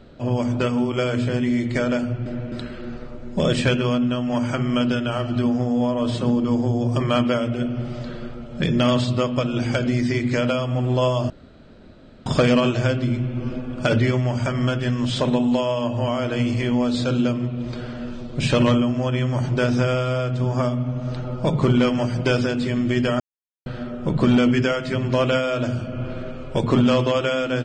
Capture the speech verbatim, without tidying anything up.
وحده لا شريك له، وأشهد أن محمدًا عبده ورسوله. أما بعد، إن أصدق الحديث كلام الله، خير الهدي هدي محمد صلى الله عليه وسلم، وشر الأمور محدثاتها، وكل محدثة بدعة، وكل بدعة ضلالة، وكل ضلالة